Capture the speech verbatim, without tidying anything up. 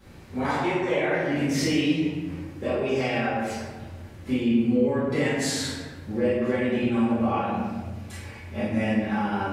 When I get there, you can see that we have the more dense red grenadine on the bottom. And then uh,